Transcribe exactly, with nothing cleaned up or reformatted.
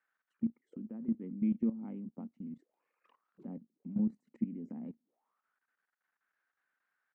tweak. So that is a major high impact news that most traders are